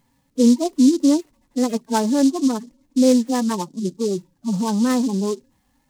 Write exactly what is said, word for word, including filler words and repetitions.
Tính cách nhiệt huyết, lại giỏi hơn các bạn, nên ra bạn để cười ở Hoàng Mai, Hà Nội.